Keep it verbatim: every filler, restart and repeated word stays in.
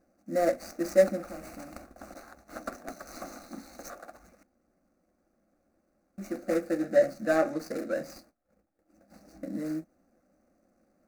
Next, the second question. We should pray for the best. God will save us. And then